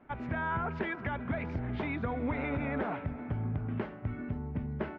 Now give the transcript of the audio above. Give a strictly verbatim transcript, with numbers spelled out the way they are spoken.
Style, she's got grace, she's a winner.